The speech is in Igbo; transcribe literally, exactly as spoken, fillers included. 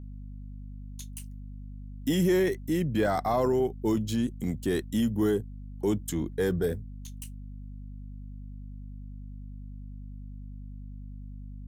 Ihe ịbịa arụ ojii nke igwe otu ebe.